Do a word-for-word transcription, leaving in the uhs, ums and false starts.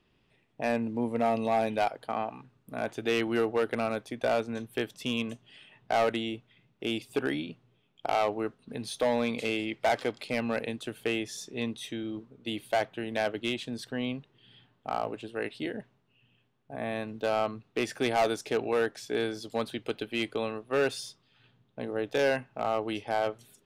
and moving online dot com. Uh, today we are working on a two thousand fifteen Audi A three. Uh, we're installing a backup camera interface into the factory navigation screen, uh, which is right here. And um, basically how this kit works is once we put the vehicle in reverse, like right there, uh, we have